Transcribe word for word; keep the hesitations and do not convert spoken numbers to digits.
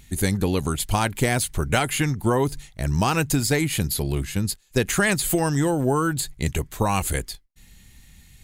Everything delivers podcast production, growth, and monetization solutions that transform your words into profit.